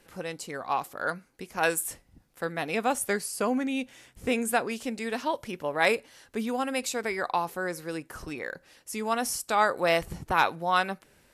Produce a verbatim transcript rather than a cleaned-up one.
put into your offer, because for many of us, there's so many things that we can do to help people, right? But you want to make sure that your offer is really clear. So you want to start with that one